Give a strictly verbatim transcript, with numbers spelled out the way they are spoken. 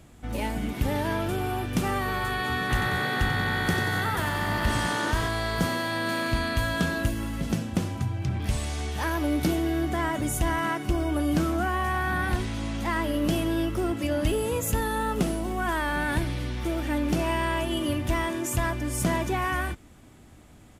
yang terluka. Tak mungkin tak bisa ku mendua, tak ingin ku pilih semua, ku hanya inginkan satu saja.